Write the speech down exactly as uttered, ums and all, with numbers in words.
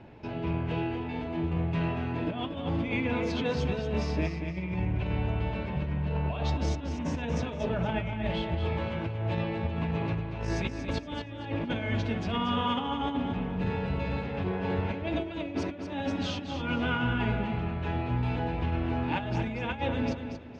Feels just the same. Watch the sunsets over Hyde. See the twilight merge to dawn. Hear the waves go past the shoreline as the islands